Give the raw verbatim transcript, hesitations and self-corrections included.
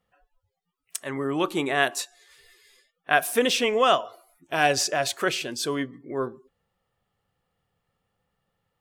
And we're looking at, at finishing well as, as Christians. So we, we're